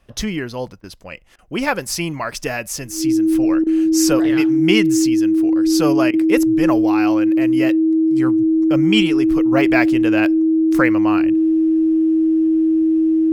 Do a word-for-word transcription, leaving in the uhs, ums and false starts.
two years old at this point. We haven't seen Mark's dad since season four, so yeah. mid season four. So like it's been a while, and and yet you're immediately put right back into that frame of mind.